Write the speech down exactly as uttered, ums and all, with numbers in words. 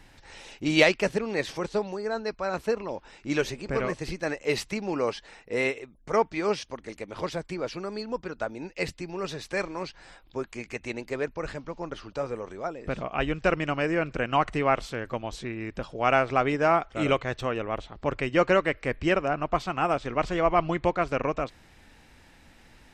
Y hay que hacer un esfuerzo muy grande para hacerlo. Y los equipos pero... necesitan estímulos eh, propios, porque el que mejor se activa es uno mismo, pero también estímulos externos pues, que, que tienen que ver, por ejemplo, con resultados de los rivales. Pero hay un término medio entre no activarse como si te jugaras la vida claro. y lo que ha hecho hoy el Barça. Porque yo creo que que pierda no pasa nada. Si el Barça llevaba muy pocas derrotas.